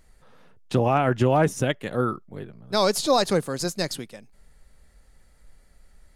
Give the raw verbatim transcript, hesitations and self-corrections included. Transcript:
July or July second or wait a minute. No, it's July twenty-first. It's next weekend.